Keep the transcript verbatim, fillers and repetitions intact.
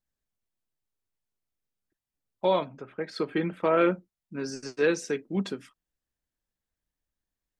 Oh, da fragst du auf jeden Fall eine sehr, sehr gute